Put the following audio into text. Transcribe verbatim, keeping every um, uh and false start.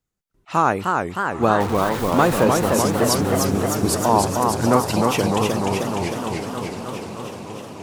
Hi, hi, hi. Well, well, well. My first lesson this morning was art, and our teacher taught me.